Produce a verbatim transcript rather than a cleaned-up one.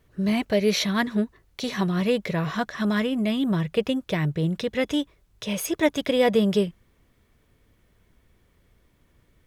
मैं परेशान हूँ कि हमारे ग्राहक हमारी नई मार्केटिंग कैम्पेन के प्रति कैसी प्रतिक्रिया देंगे।